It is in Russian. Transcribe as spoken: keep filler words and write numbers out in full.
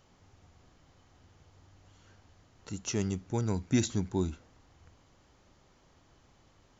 ты че не понял песню пой